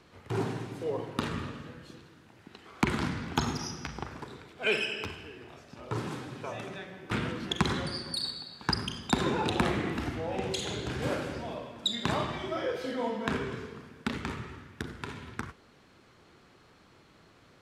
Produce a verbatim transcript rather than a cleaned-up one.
four, eight.